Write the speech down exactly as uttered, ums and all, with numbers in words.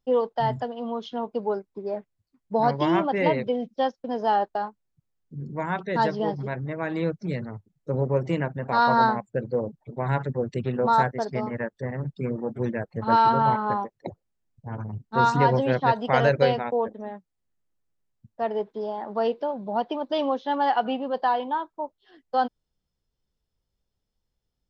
फिर होता है तब इमोशनल होके बोलती है। बहुत ही वहां पे मतलब दिलचस्प नजारा था। वहां पे हाँ जब जी वो हाँ जी। मरने वाली होती है ना, तो वो बोलती है ना अपने हाँ पापा को हाँ। माफ कर दो। वहां पे बोलती है कि लोग माफ साथ कर इसलिए दो। नहीं रहते हैं कि वो भूल जाते हैं, बल्कि हाँ वो हाँ माफ कर हाँ। देते हैं। हाँ, तो हाँ इसलिए हाँ, वो जब ये फिर अपने शादी कर फादर को देते ही हैं माफ कोर्ट करते में, कर देती है, वही तो बहुत ही मतलब इमोशनल, मैं अभी भी बता रही हूँ ना आपको। तो